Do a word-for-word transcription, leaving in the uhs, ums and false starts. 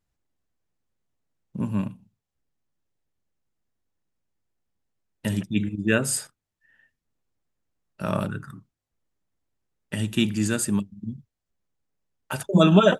Mhm. Enrique Iglesias. Ah, d'accord. Enrique Iglesias, c'est Maluma. Attends, Maluma.